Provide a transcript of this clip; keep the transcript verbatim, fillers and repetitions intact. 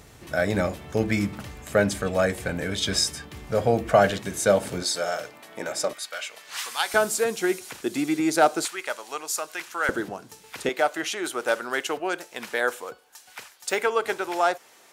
Uh, you know, we'll be friends for life, and it was just, the whole project itself was, uh, you know, something special. From Icon to Intrigue, the D V Ds out this week have a little something for everyone. Take off your shoes with Evan Rachel Wood in Barefoot. Take a look into the life